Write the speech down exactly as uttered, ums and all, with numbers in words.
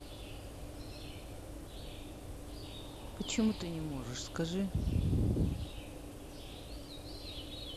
почему ты не можешь скажи